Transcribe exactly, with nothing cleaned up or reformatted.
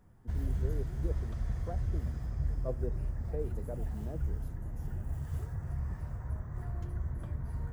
These various gifts and pressing of this tape, they got his measures.